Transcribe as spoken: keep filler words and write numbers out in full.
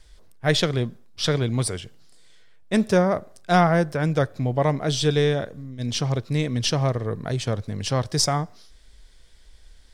هاي شغلة شغلة المزعجة. انت قاعد عندك مباراة مأجلة من شهر اثنين من شهر اي شهر اثنين من شهر تسعة